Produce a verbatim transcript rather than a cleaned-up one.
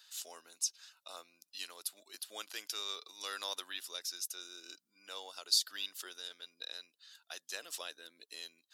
performance. Um, you know, it's it's one thing to learn all the reflexes, to know how to screen for them and, and identify them in